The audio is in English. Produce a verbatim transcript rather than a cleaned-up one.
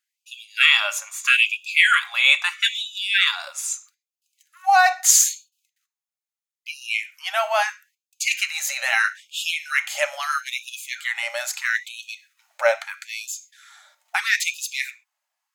Himalayas instead of apparently the Himalayas. What? You, you know what? Take it easy there, Heinrich Himmler, whatever the fuck your name is, character Brad Pitt plays. I'm gonna take this beer.